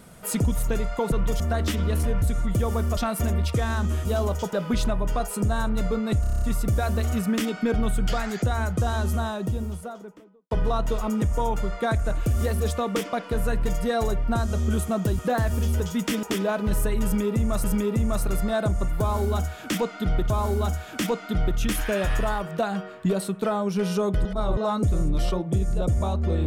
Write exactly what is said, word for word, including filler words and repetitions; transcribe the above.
Секут стариков за дочь тачи, если психуёвый по шанс новичкам. Ела поп обычного пацана, мне бы найти себя, да изменить мир, но судьба не та. Да, знаю, динозавры пойдут по блату, а мне похуй как-то. Если чтобы показать, как делать надо. Плюс надоедая представитель популярный, соизмеримо, соизмеримо с размером подвала. Вот тебе пала, вот тебе чистая правда. Я с утра уже сжёг два ланта, нашел бит для батла.